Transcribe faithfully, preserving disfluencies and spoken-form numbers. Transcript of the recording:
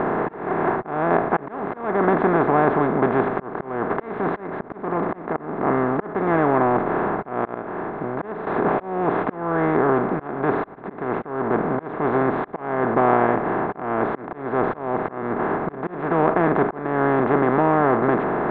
I don't feel like I mentioned this last week, but just for clarification's sake, so people don't think I'm, I'm ripping anyone off. Uh, this whole story, or not this particular story, but this was inspired by uh, some things I saw from the digital antiquarian Jimmy Marr of Mitch